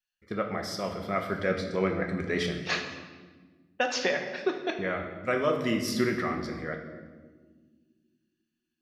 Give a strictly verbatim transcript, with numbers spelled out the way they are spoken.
Picked it up myself, if not for Deb's glowing recommendation. That's fair. Yeah, but I love the student drawings in here.